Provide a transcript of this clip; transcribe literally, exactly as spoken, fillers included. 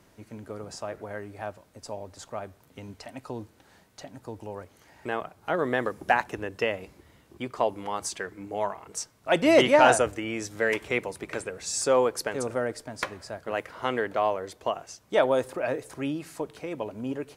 You can go to a site where you have it's all described in technical, technical glory. Now, I remember back in the day, you called Monster morons. I did, yeah. Because of these very cables, because they were so expensive. They were very expensive, exactly. They're like one hundred dollars plus. Yeah, well, a, th a three-foot cable, a meter